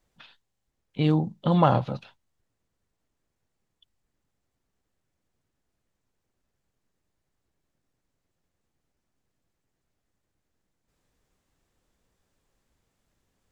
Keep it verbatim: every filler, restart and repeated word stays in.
Eu amava.